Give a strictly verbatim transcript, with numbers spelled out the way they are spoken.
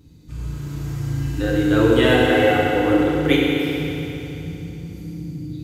Dari daunnya kayak pohon iprik.